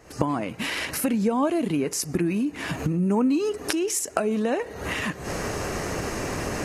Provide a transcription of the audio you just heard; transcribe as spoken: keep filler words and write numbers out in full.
Baie. Vir jare reeds broei nonnie kiesuile